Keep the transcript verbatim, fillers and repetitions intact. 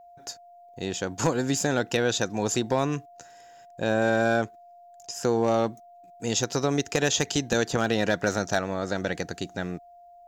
és abból viszonylag keveset moziban. Uh, szóval én sem tudom, mit keresek itt, de hogyha már én reprezentálom az embereket, akik nem